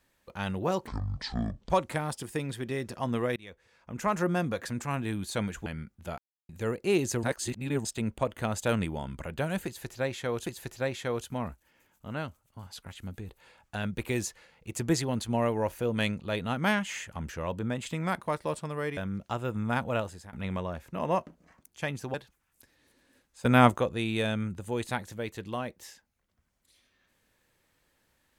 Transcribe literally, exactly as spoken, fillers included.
And welcome to a podcast of things we did on the radio. I'm trying to remember, because I'm trying to do so much time, that there is a Exceedingly Interesting podcast only one, but I don't know if it's for today's show or if it's for today's show or tomorrow. I know. Oh, I'm scratching my beard. Um, because it's a busy one tomorrow. We're off filming Late Night MASH. I'm sure I'll be mentioning that quite a lot on the radio. Um, other than that, what else is happening in my life? Not a lot. Change the word. So now I've got the um, the voice activated light.